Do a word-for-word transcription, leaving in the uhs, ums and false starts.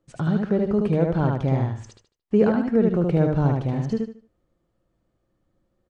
iCritical Care Podcast. The iCritical Care Podcast is